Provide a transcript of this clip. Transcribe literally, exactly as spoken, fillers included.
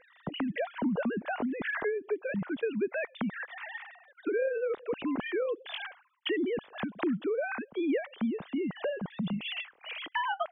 Kilka fundamentalnych pytań chociażby takich. Co pośród świat? Czym jest kultura i jaki jest jej sens dziś?